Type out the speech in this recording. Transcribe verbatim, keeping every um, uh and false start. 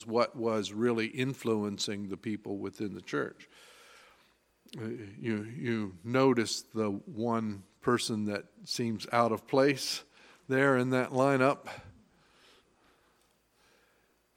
what was really influencing the people within the church. You you notice the one person that seems out of place there in that lineup.